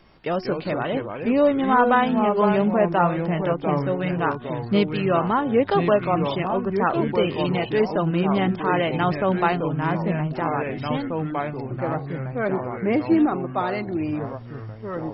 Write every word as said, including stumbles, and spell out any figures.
ပြောဆိုခဲ့ပါတယ်။ ဗီအိုအေ မြန်မာပိုင်းရန်ကုန်ရုံးခွဲတာဝန်ခံဒေါက်ခင်စိုးဝင်းကနေပြည်တော်မှာရွေးကောက်ပွဲကော်မရှင်ဥက္ကဋ္ဌဦးတင်အေးနဲ့တွေ့ဆုံမေးမြန်းထားတဲ့နောက်ဆုံးပိုင်းကိုနားဆင်နိုင်ကြပါပြီရှင်။ မဲရှင်းမှာမပါတဲ့လူတွေ